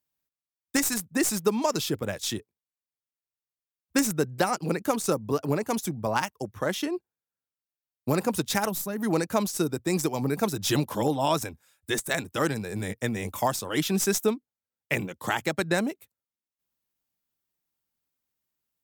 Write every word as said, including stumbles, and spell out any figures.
This is this is the mothership of that shit. This is the don. When it comes to when it comes to black oppression, when it comes to chattel slavery, when it comes to the things that when it comes to Jim Crow laws and this, that, and the third, and the, and the, and the incarceration system and the crack epidemic,